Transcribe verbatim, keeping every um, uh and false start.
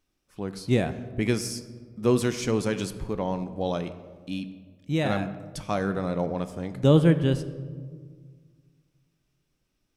flicks. Yeah. Because those are shows I just put on while I eat. Yeah. And I'm tired and I don't want to think. Those are just